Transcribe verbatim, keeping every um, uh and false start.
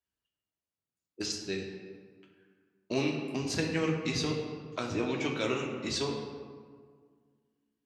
Este, un, un señor hizo, hacía mucho calor, hizo